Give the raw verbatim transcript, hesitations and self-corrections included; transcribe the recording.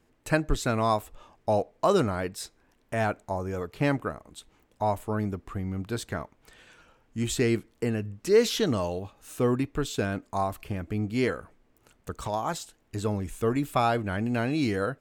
ten percent off all other nights at all the other campgrounds, offering the premium discount. You save an additional thirty percent off camping gear. The cost is only thirty-five ninety-nine a year,